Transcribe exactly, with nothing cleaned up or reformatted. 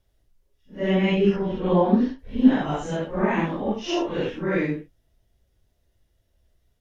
They may be called blonde, peanut butter, brown, or chocolate roux.